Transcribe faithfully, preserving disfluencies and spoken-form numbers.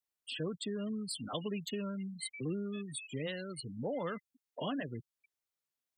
show tunes, novelty tunes, blues, jazz, and more on everything.